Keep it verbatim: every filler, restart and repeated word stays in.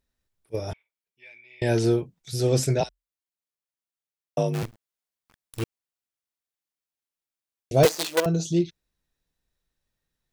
Boah. Ja, ne, also sowas in der ähm, ich weiß nicht, woran das liegt.